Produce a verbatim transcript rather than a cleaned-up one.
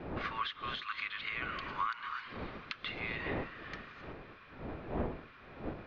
Force post located here. One, two.